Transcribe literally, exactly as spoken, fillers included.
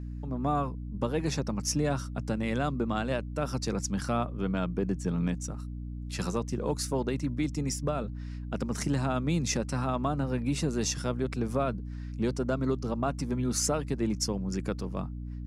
הוא אמר, ברגע שאתה מצליח, אתה נעלם במעלה התחת של עצמך ומאבד את זה לנצח. כשחזרתי לאוקספורד הייתי בלתי נסבל. אתה מתחיל להאמין שאתה האמן הרגיש הזה שחייב להיות לבד, להיות אדם מלא דרמטי ומיוסר כדי ליצור מוזיקה טובה.